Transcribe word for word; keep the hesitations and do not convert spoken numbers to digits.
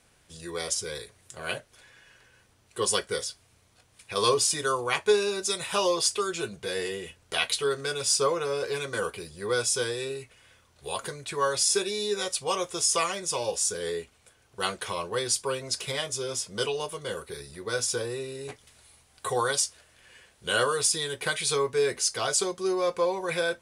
U S A. All right? It goes like this. Hello, Cedar Rapids, and hello, Sturgeon Bay. Baxter, Minnesota, in America, U S A. Welcome to our city, that's what the signs all say. Round Conway Springs, Kansas, middle of America, U S A. Chorus. Never seen a country so big, sky so blue up overhead,